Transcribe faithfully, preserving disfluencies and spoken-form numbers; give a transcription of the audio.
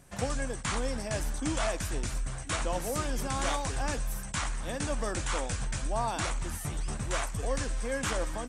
Coordinated twin has two X's, the horizontal X and the vertical Y. Ordered pairs are